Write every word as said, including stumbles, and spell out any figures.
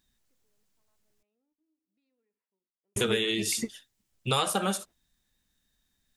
Inglês. Nossa, mas